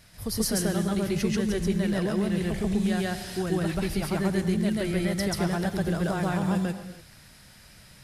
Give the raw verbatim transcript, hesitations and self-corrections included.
خصص للنظر في جملة من الأوامر الحكومية والبحث في عدد من البيانات في علاقة بالأوضاع العامة